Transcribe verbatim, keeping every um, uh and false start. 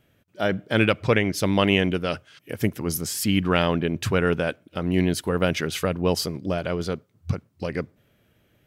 I ended up putting some money into the, I think it was the seed round in Twitter that um, Union Square Ventures, Fred Wilson led. I was a, put like a